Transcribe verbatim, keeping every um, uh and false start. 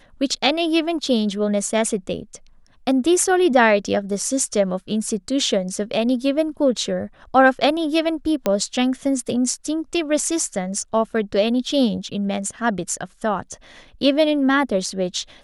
which any given change will necessitate. And this solidarity of the system of institutions of any given culture or of any given people strengthens the instinctive resistance offered to any change in men's habits of thought, even in matters which,